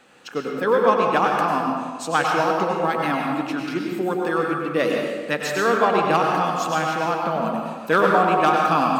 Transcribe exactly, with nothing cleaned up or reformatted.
Just go to therabody.com slash locked on right now and get your Gen four Theragun today. That's therabody.com slash locked on. Therabody dot com